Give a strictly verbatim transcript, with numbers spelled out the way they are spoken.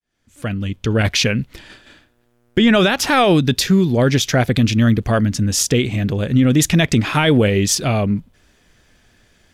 friendly direction. But, you know, that's how the two largest traffic engineering departments in the state handle it. And, you know, these connecting highways, um,